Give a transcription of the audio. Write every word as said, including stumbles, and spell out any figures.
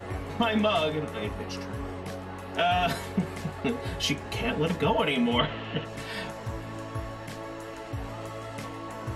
my mug, and I pitched her. Uh, she can't let it go anymore.